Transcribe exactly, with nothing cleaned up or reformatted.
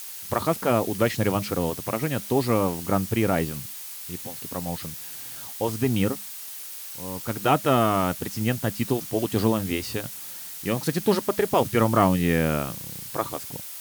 Прохаска удачно реваншировал это поражение, тоже в Гран-при Rising, японский промоушен. Оздемир, когда-то претендент на титул в полутяжелом весе. И он, кстати, тоже потрепал в первом раунде Прохаску.